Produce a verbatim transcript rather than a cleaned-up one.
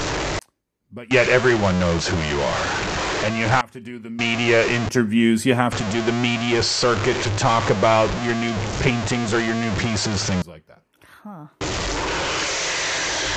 But yet everyone knows who you are. And you have to do the media interviews, you have to do the media circuit to talk about your new paintings or your new pieces, things like that. Huh.